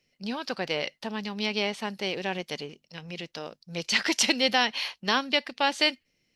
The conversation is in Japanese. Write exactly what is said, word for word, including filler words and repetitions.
日本とかでたまにお土産屋さんで売られてるのを見ると、めちゃくちゃ値段、何百パーセン